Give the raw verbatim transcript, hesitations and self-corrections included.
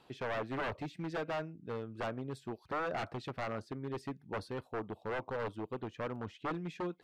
کشاورزی رو آتیش میزدن، زمین سوخته، ارتش فرانسه میرسید واسه خورد و خوراک و آذوقه دچار مشکل میشد.